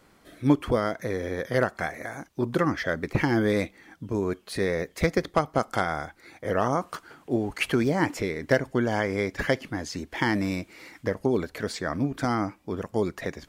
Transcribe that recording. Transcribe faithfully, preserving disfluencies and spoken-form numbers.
متوى عراقية ودرانشا بتهاوي بوت تيتت باباقا عراق وكتوياتي درقولاية خكمة زيباني درقولة كريسيانوتا ودرقولة تيتت